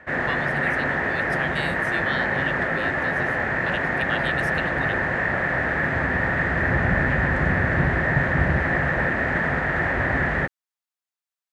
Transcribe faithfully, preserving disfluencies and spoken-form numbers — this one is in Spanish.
vamos iniciando por echarle encima a la comida, entonces, para que te imagines qué locura.